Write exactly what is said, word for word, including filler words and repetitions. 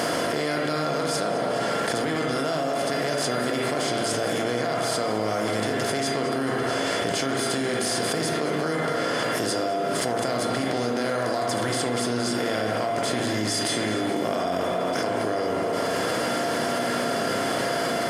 And uh, let us know, because we would love to answer any questions that you may have. So uh, you can hit the Facebook group, Insurance Students. The Facebook group is uh, four thousand people in there, lots of resources and opportunities to uh,